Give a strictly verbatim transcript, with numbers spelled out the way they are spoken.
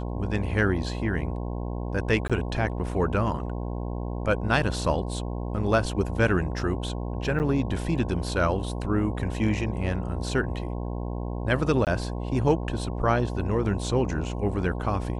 within Harry's hearing that they could attack before dawn, but night assaults, unless with veteran troops, generally defeated themselves through confusion and uncertainty. Nevertheless, he hoped to surprise the Northern soldiers over their coffee.